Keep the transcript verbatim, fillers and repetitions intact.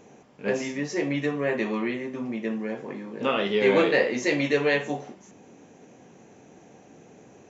and if you say medium rare they will really do medium rare for you leh even that you say medium rare full